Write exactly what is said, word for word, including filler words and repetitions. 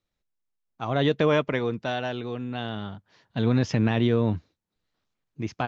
Ahora yo te voy a preguntar alguna, algún escenario